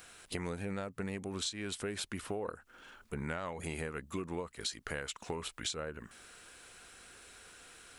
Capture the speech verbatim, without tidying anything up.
Gimlet had not been able to see his face before, but now he had a good look as he passed close beside him.